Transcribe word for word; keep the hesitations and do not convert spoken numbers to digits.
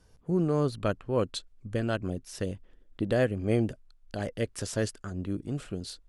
Who knows but what, Bernard might say, did I remain I exercised undue influence?